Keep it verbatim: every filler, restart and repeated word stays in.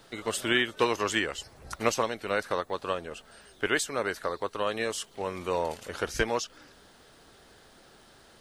Hay que construir todos los días, no solamente una vez cada cuatro años, pero es una vez cada cuatro años cuando ejercemos